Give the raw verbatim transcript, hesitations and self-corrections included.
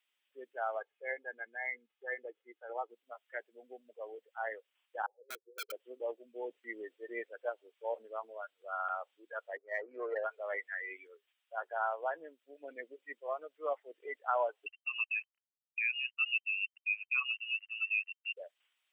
Itawa tsaenda na nine tsaenda chita vakutina kati vongomukavo kuti ayo tatoda kumboti wezeresa tazopawo nevamwe vanhu vabuda panyaya iyoyo yavanga vainayo iyoyo. Saka vane mvumo nekuti pavanopiwa forty-eight hours